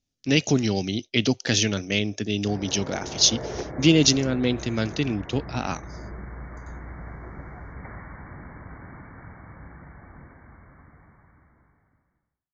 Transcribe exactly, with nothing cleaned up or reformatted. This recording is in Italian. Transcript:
Nei cognomi, ed occasionalmente nei nomi geografici, viene generalmente mantenuto a A.